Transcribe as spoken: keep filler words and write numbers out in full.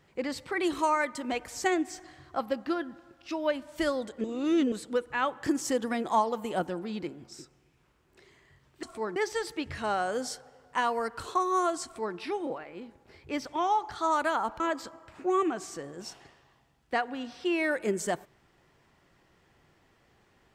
It is pretty hard to make sense of the good, joy-filled news without considering all of the other readings. This is because our cause for joy is all caught up in God's promises that we hear in Zephaniah.